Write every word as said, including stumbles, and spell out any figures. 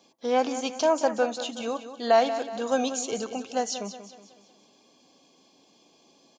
Réaliser quinze albums studio, live, de remix et de compilation.